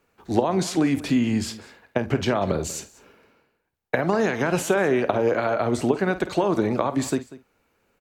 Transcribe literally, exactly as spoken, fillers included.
long sleeve tees, and pajamas. Emily, I gotta say, I, I, I was looking at the clothing, obviously